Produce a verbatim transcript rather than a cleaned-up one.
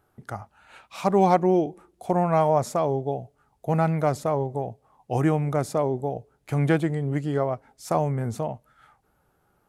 그러니까 하루하루 코로나와 싸우고 고난과 싸우고 어려움과 싸우고 경제적인 위기와 싸우면서